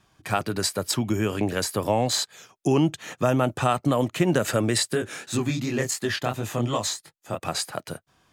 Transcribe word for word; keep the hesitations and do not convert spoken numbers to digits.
Karte des dazugehörigen Restaurants und weil man Partner und Kinder vermisste, sowie die letzte Staffel von Lost verpasst hatte.